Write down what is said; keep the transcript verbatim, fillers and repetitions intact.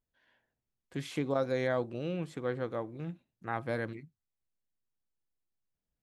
Tu chegou a ganhar algum? Chegou a jogar algum? Na Vera mesmo?